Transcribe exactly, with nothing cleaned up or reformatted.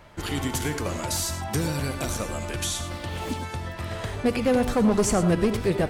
ვხედით რეკლამას და არა ახალ ამბებს. მე კიდევ ერთხელ მოგესალმებით, პირდაპირ